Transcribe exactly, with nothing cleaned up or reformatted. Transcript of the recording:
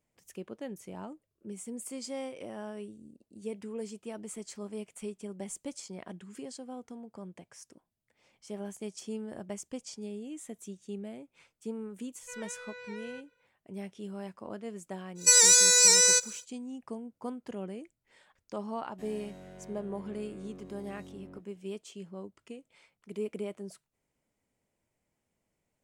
lidský potenciál? Myslím si, že je důležité, aby se člověk cítil bezpečně a důvěřoval tomu kontextu. Že vlastně čím bezpečněji se cítíme, tím víc jsme schopni nějakého jako odevzdání, tím jako puštění kon- kontroly toho, aby jsme mohli jít do nějaké jakoby větší hloubky, kdy, kdy je ten